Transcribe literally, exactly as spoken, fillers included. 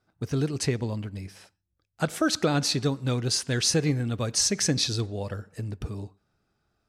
with a little table underneath. At first glance, you don't notice they're sitting in about six inches of water in the pool.